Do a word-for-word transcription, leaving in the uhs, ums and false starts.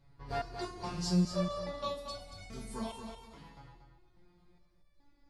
The frog.